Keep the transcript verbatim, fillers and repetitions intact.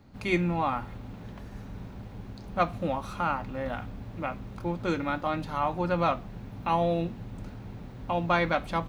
กินว่ะแบบหัวขาดเลยอ่ะแบบกูตื่นมาตอนเช้ากูจะแบบเอาเอาใบแบบชา